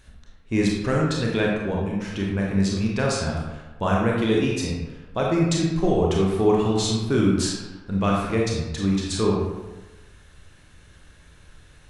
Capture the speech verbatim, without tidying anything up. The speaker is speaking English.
He is prone to neglect what nutritive mechanism he does have by irregular eating, by being too poor to afford wholesome foods, and by forgetting to eat at all.